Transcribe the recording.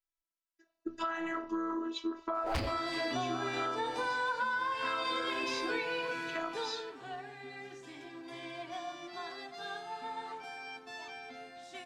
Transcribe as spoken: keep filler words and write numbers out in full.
The Pioneer Brewers were followed by Israel.